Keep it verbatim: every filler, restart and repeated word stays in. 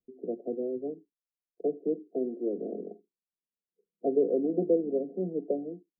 रखा जाएगा और फिर ऑन किया जाएगा। अगर एलईडी बल्ब रोशन होता है